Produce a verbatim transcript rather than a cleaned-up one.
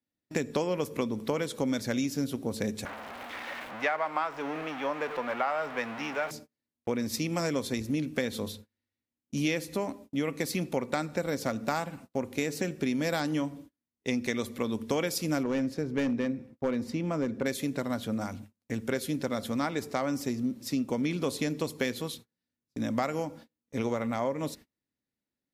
todos los productores comercialicen su cosecha. Ya va más de un millón de toneladas vendidas por encima de los seis mil pesos. Y esto yo creo que es importante resaltar porque es el primer año en que los productores sinaloenses venden por encima del precio internacional. El precio internacional estaba en cinco mil doscientos pesos. Sin embargo, el gobernador nos